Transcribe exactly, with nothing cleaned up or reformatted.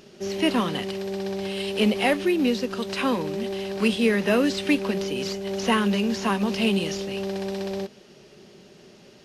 Spit on it. In every musical tone, we hear those frequencies sounding simultaneously.